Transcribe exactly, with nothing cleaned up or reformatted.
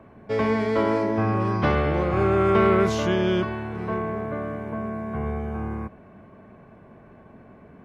worship.